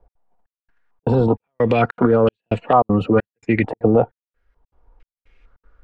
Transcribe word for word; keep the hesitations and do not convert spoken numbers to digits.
This is the power box we always have problems with, if you could take a look.